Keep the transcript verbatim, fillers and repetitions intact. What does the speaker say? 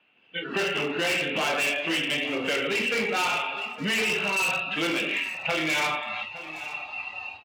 The crystal created by that three-dimensional surface. These things are really hard to image. Telling now.